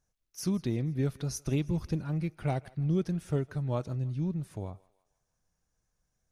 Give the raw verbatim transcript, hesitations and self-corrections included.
Zudem wirft das Drehbuch den Angeklagten nur den Völkermord an den Juden vor.